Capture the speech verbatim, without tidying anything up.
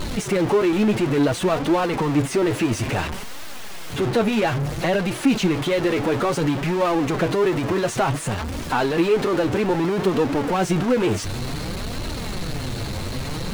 visti ancora i limiti della sua attuale condizione fisica. Tuttavia, era difficile chiedere qualcosa di più a un giocatore di quella stazza, al rientro dal primo minuto dopo quasi due mesi.